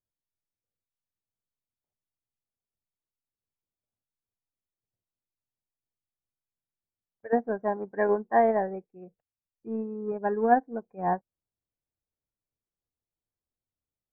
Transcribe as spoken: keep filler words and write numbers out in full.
Por eso, o sea, mi pregunta era de que si evalúas lo que haces,